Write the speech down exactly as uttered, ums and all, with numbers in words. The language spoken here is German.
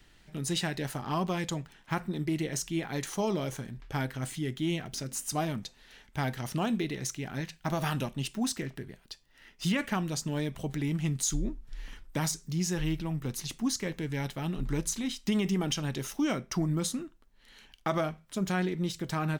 und Sicherheit der Verarbeitung hatten im B D S G Alt Vorläufer in Paragraph vier G Absatz zwei und Paragraph neun B D S G Alt, aber waren dort nicht Bußgeld bewährt. Hier kam das neue Problem hinzu, dass diese Regelungen plötzlich Bußgeld bewährt waren und plötzlich Dinge, die man schon hätte früher tun müssen, aber zum Teil eben nicht getan hat,